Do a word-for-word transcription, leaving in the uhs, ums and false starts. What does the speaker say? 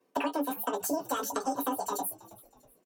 The court consists of a chief judge and eight associate judges.